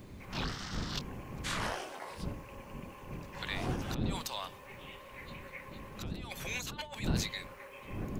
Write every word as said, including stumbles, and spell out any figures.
그래 가디언부터 와. 가디언 공삼업이다 지금.